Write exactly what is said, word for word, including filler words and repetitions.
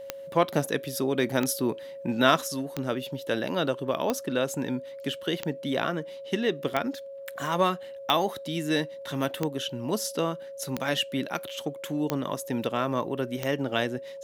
Podcast-Episode kannst du nachsuchen, habe ich mich da länger darüber ausgelassen im Gespräch mit Diane Hillebrand. Aber auch diese dramaturgischen Muster, zum Beispiel Aktstrukturen aus dem Drama oder die Heldenreise,